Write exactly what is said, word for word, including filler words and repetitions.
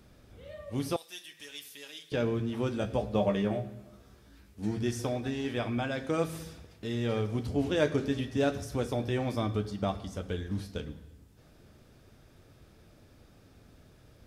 Vous sortez du périphérique au niveau de la porte d'Orléans, vous descendez vers Malakoff et euh, vous trouverez à côté du théâtre soixante et onze un petit bar qui s'appelle Loustalou.